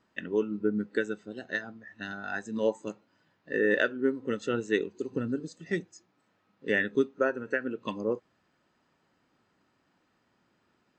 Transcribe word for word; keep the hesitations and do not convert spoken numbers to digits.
يعني بقول له البيم بكذا، فلا يا عم احنا عايزين نوفر. آه قبل البيم كنا بنشتغل ازاي؟ قلت له كنا بنلبس في الحيط، يعني كنت بعد ما تعمل الكاميرات